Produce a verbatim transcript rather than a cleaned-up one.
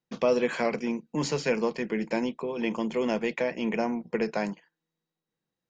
Su padre Harding, un sacerdote británico, le encontró una beca en Gran Bretaña.